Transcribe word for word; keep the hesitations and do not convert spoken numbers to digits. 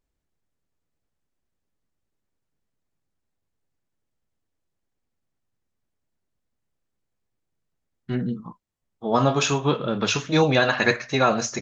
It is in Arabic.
م- م. هو انا بشوف بشوف ليهم يعني حاجات كتير على انستجرام.